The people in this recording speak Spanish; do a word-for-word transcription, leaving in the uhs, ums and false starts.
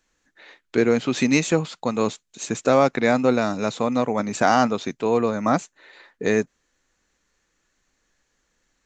pero en sus inicios, cuando s- se estaba creando la, la zona, urbanizándose y todo lo demás, eh,